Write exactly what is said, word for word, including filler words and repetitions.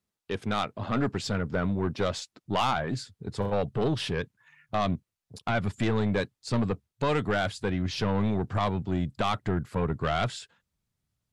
if not one hundred percent of them, were just lies. It's all bullshit. Um, I have a feeling that some of the photographs that he was showing were probably doctored photographs.